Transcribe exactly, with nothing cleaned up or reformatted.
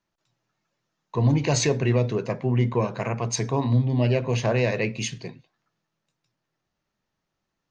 Komunikazio pribatu eta publikoak harrapatzeko mundu mailako sarea eraiki zuten.